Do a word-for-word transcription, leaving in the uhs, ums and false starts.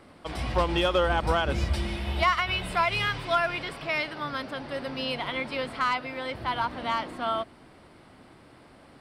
from the other apparatus? Yeah, I mean, starting on floor, we just carried the momentum through the meet. The energy was high. We really fed off of that. So.